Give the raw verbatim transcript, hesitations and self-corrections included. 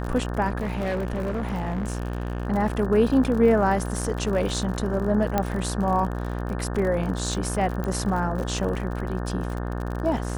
pushed back her hair with her little hands, and after waiting to realize the situation to the limit of her small experience, she said with a smile that showed her pretty teeth, "Yes."